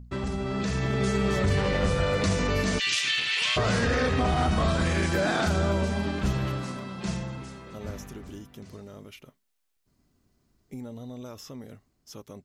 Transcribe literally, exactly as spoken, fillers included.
Han läste rubriken på den översta. Innan han hann läsa mer satt han